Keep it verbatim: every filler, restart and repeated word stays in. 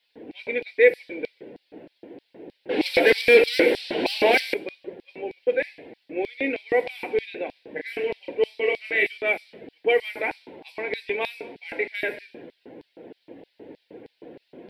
কতে মুঠতে মইনি নগৰৰ পৰা আঁতৰি নাযাওঁ। সেইকাৰণে মোৰ শত্ৰুসকলৰ কাৰণে এইটো এটা দুখৰ বাৰ্তা। আপোনালোকে যিমান পাৰ্টি খাই আছে